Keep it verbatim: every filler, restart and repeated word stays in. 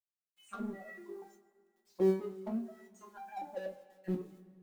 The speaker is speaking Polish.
są, są naprawdę